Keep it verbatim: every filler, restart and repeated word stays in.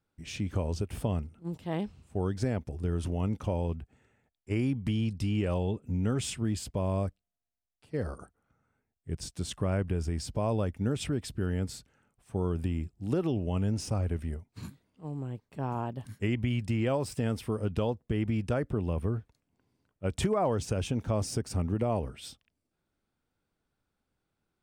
She calls it fun. Okay. For example, there's one called A B D L Nursery Spa Care. It's described as a spa-like nursery experience for the little one inside of you. Oh, my God. A B D L stands for Adult Baby Diaper Lover. A two-hour session costs six hundred dollars.